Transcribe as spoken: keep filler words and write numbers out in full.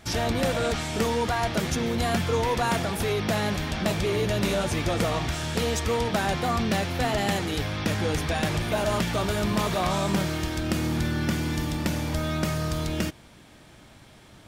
Sem jövök, próbáltam csúnyán, próbáltam szépen megvédeni az igazam, és próbáltam megfelelni, de közben feladtam önmagam.